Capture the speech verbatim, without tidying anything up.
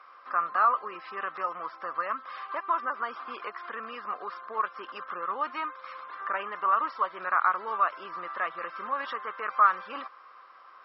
Скандал у ефіра Белмуз ТВ. Як можна знайти екстремізм у спорті і природі? Країна Беларусь Владимира Орлова і Дмитра Герасимовича, тепер по Ангель.